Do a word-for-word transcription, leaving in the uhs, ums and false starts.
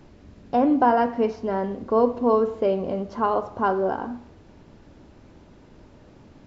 M Balakrishnan Goh Poh Seng and Charles Paglar